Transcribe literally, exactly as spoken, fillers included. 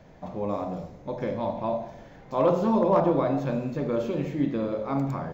波拉的 ，OK 哈、哦，好，好了之后的话就完成这个顺序的安排。